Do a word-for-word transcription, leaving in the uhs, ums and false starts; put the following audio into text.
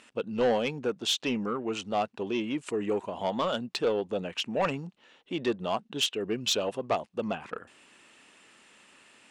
But knowing that the steamer was not to leave for Yokohama until the next morning, he did not disturb himself about the matter.